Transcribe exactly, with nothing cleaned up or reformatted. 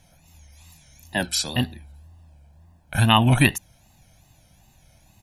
Absolutely. And, and I look at